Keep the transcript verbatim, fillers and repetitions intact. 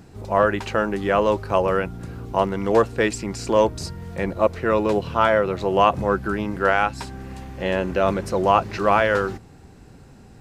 already turned a yellow color, and on the north facing slopes and up here a little higher there's a lot more green grass, and um, it's a lot drier.